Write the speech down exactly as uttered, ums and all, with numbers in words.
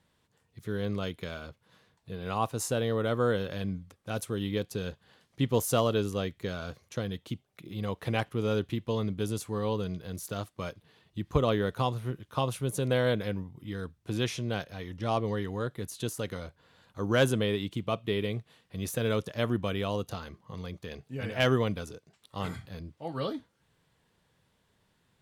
if you're in like a, in an office setting or whatever, and that's where you get to, people sell it as like uh, trying to keep, you know, connect with other people in the business world and, and stuff. But you put all your accomplishments in there and, and your position at, at your job and where you work. It's just like a, a resume that you keep updating, and you send it out to everybody all the time on LinkedIn. Yeah, and yeah. everyone does it on. And oh, really?